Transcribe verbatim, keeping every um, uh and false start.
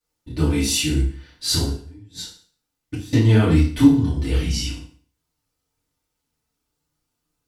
Dans les cieux s'en amusent, le Seigneur les tourne en dérision.